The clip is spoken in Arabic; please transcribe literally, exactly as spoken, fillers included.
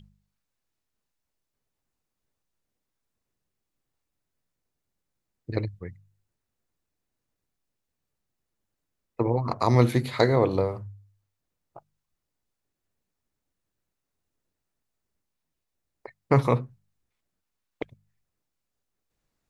يا لهوي. طب هو عمل فيك حاجة ولا؟